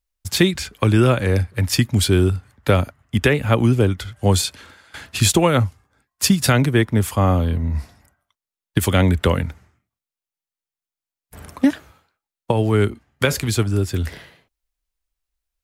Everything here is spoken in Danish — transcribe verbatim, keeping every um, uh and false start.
og leder af Antikmuseet, der i dag har udvalgt vores historier, ti tankevækkende fra øh, det forgangne døgn. Ja. Og øh, hvad skal vi så videre til?